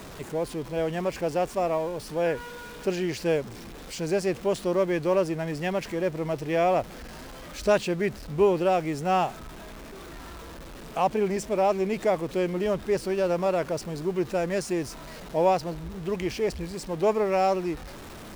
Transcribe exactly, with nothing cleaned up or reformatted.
Odsutno, evo, Njemačka zatvara svoje tržište, šezdeset posto robe dolazi nam iz Njemačke repromaterijala. Šta će biti, Bog dragi zna. April nismo radili nikako, to je milion petsto hiljada maraka smo izgubili taj mjesec. Ova smo, drugi šest mjeseci smo dobro radili.